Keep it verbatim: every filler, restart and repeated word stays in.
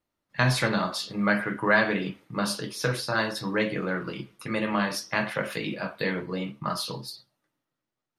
Astronauts in microgravity must exercise regularly to minimize atrophy of their limb muscles.